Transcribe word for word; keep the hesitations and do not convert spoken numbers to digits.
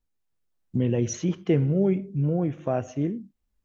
Me la hiciste muy, muy fácil.